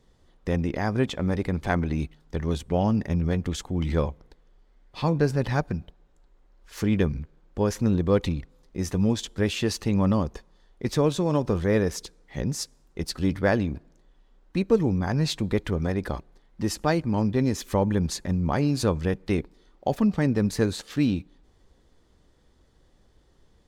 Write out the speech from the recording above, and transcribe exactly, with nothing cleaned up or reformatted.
than the average American family that was born and went to school here. How does that happen? Freedom, personal liberty, is the most precious thing on earth. It's also one of the rarest, hence its great value. People who manage to get to America, despite mountainous problems and miles of red tape, often find themselves free